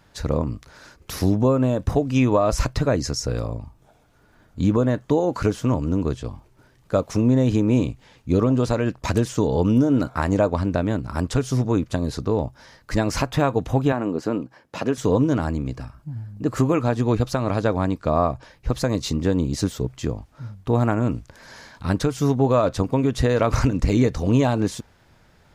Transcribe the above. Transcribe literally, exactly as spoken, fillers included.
처럼 두 번의 포기와 사퇴가 있었어요. 이번에 또 그럴 수는 없는 거죠. 그러니까 국민의힘이 여론조사를 받을 수 없는 안이라고 한다면 안철수 후보 입장에서도 그냥 사퇴하고 포기하는 것은 받을 수 없는 안입니다. 근데 그걸 가지고 협상을 하자고 하니까 협상의 진전이 있을 수 없죠. 또 하나는 안철수 후보가 정권교체라고 하는 대의에 동의할 수